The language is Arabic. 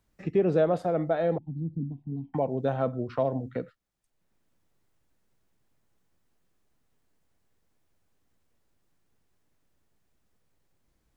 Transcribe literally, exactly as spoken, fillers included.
كتير زي مثلا بقى إيه محافظات البحر الاحمر ودهب وشرم وكده.